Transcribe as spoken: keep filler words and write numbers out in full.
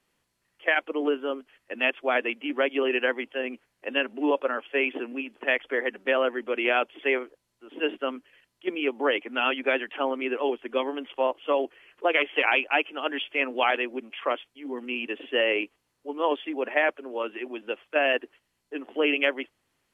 capitalism, and that's why they deregulated everything, and then it blew up in our face, and we, the taxpayer, had to bail everybody out to save the system. Give me a break. And now you guys are telling me that, oh, it's the government's fault. So, like I say, I, I can understand why they wouldn't trust you or me to say, well, no, see, what happened was it was the Fed inflating everything